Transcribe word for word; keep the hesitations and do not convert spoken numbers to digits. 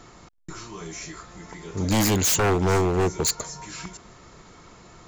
дизель шоу новый выпуск.